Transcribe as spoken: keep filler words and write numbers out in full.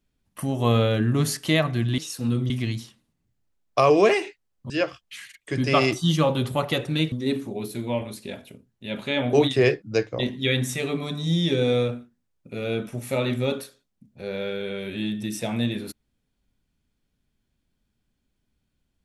pour euh, l'Oscar de l'équipe qui sont nommés gris. Ah ouais? Dire que Je fais t'es... partie genre de trois quatre mecs nés pour recevoir l'Oscar, tu vois. Et après, en gros, il Ok, y, a d'accord. il y a une cérémonie euh, euh, pour faire les votes euh, et décerner les Oscars.